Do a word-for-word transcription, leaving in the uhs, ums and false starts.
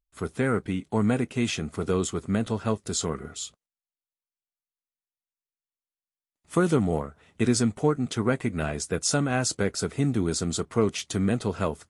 for therapy or medication for those with mental health disorders. Furthermore, it is important to recognize that some aspects of Hinduism's approach to mental health